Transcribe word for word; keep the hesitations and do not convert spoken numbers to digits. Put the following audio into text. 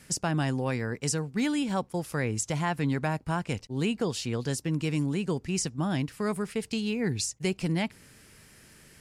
by my lawyer is a really helpful phrase to have in your back pocket. Legal Shield has been giving legal peace of mind for over fifty years. They connect